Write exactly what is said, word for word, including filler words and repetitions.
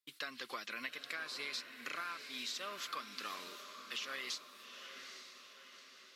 vuitanta-quatre, en aquest cas és rap i self-control. Això és